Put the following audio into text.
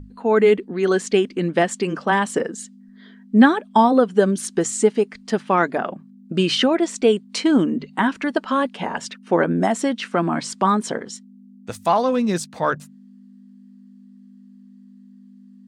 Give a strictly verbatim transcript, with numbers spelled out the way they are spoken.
recorded real estate investing classes, not all of them specific to Fargo. Be sure to stay tuned after the podcast for a message from our sponsors. The following is part